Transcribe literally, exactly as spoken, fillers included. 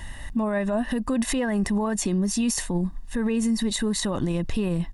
Moreover, her good feeling towards him was useful, for reasons which will shortly appear.